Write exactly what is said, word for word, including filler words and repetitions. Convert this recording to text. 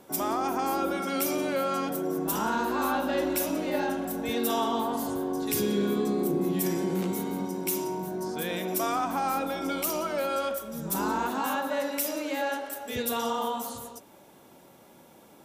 My hallelujah, my hallelujah belongs to you. Sing my hallelujah, my hallelujah belongs